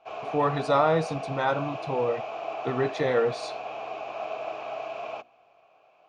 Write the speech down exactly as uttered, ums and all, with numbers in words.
before his eyes into Madame Latour, the rich heiress.